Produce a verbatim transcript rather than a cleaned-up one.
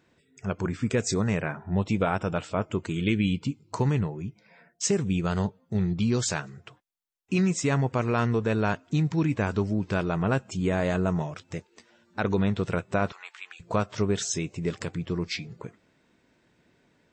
La purificazione era motivata dal fatto che i Leviti, come noi, servivano un Dio santo. Iniziamo parlando della impurità dovuta alla malattia e alla morte, argomento trattato nei primi quattro versetti del capitolo cinque.